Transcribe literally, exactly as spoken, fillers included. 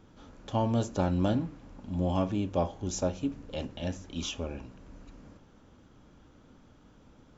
Thomas Dunman Moulavi Babu Sahib and S Iswaran